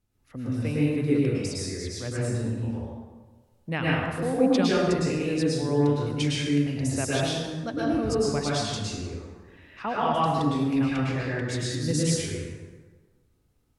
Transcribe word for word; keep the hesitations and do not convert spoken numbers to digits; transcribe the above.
from the famed video game series Resident Evil. Now, now before we jump into Ada's world of intrigue and deception, let me pose a question to you. How often do we encounter characters whose mystery